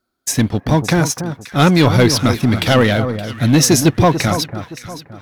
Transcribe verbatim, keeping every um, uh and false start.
Simple Podcast. I'm your host, Matthew Macario, and this is the podcast.